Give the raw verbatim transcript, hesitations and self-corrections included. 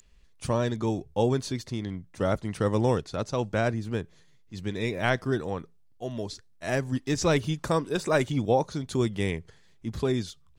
trying to go oh and sixteen and drafting Trevor Lawrence. That's how bad he's been. He's been inaccurate on almost every. It's like he comes. It's like he walks into a game. He plays